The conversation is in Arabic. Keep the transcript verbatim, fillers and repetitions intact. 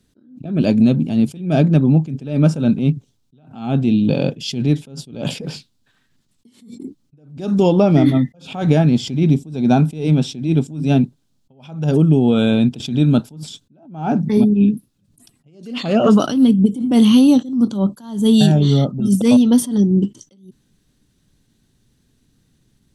الافلام الاجنبي يعني فيلم اجنبي ممكن تلاقي مثلا ايه، لا عادي ال- الشرير فاز في الاخر. ده بجد والله ما ما فيهاش حاجه يعني، الشرير يفوز يا جدعان، فيها ايه ما الشرير يفوز يعني. هو حد هيقول له آه، انت شرير ما تفوزش؟ لا ما عادي ما هي، أيوة. هي دي الحياه ما اصلا. بقول لك بتبقى نهاية غير متوقعة، زي ايوه مش بالظبط. زي مثلا